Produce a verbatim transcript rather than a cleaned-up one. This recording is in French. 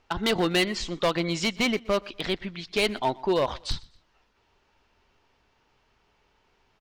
Les armées romaines sont organisées dès l'époque républicaine en cohortes.